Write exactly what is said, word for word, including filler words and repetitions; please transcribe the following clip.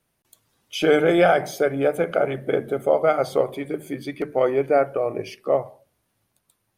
چهرهی اکثریت قریب به اتفاق اساتید فیزیک پایه در دانشگاه